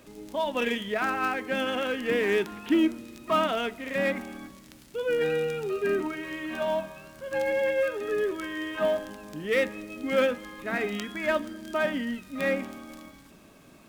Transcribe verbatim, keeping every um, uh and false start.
Homer jagen je het kippen kreeg. Jetzt muss kein mehr mehr.